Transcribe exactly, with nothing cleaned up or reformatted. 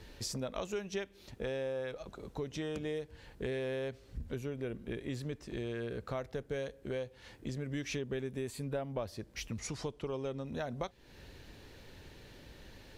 Az önce e, Kocaeli, e, özür dilerim e, İzmit, e, Kartepe ve İzmir Büyükşehir Belediyesi'nden bahsetmiştim. Su faturalarının yani bak